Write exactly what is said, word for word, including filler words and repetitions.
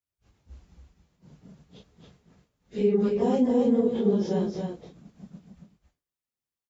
Перемотай на минуту назад.